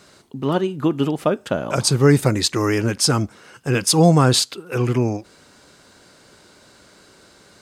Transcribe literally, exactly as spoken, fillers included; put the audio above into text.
bloody good little folktale. It's a very funny story, and it's um and it's almost a little